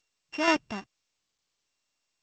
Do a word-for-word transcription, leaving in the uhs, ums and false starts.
京都